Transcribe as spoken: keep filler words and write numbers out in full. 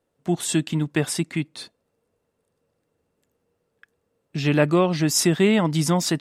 pour ceux qui nous persécutent. J'ai la gorge serrée en disant cette